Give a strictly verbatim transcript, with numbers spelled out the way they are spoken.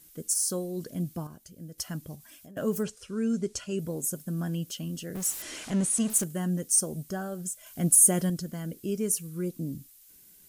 that sold and bought in the temple, and overthrew the tables of the money changers, and the seats of them that sold doves, and said unto them, It is written,